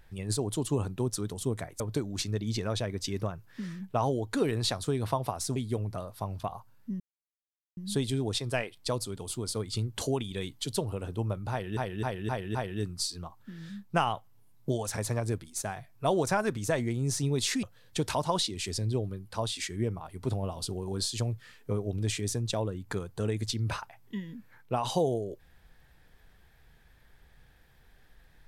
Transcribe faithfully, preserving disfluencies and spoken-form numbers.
年的时候，我做出了很多紫微斗数的改造，我对五行的理解到下一个阶段。嗯，然后我个人想出一个方法是可以用的方法。嗯，所以就是我现在教紫微斗数的时候，已经脱离了，就综合了很多门派的、派的、派的、派的、派的认知嘛。嗯，那我才参加这个比赛。然后我参加这个比赛的原因是因为去就陶陶喜的学生，就我们陶喜学院嘛，有不同的老师，我我的师兄有我们的学生教了一个得了一个金牌。嗯，然后